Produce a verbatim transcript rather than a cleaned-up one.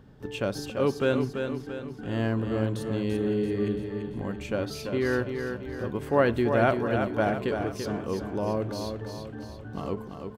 the chest, chest open, open, and we're going to need more chests here. here. But before I do that, we're going to back it with some oak logs. Uh, oak, oak